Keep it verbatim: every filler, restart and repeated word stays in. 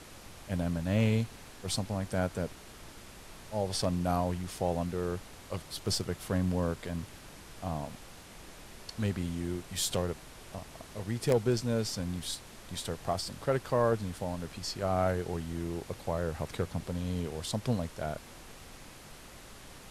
an M and A or something like that, that all of a sudden now you fall under a specific framework, and um, maybe you, you start a, a retail business and you you start processing credit cards and you fall under P C I, or you acquire a healthcare company or something like that.